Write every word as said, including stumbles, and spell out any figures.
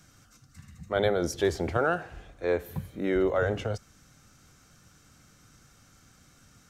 My name is Jason Turner. If you are interested